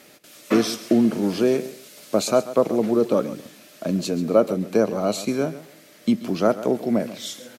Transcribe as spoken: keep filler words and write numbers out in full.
És un roser passat per laboratori, engendrat en terra àcida i posat al comerç.